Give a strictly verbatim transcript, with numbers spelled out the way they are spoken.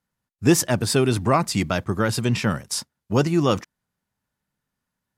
This episode is brought to you by Progressive Insurance. Whether you love